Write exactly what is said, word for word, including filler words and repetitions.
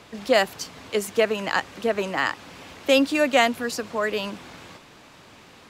gift is giving, uh, giving that. Thank you again for supporting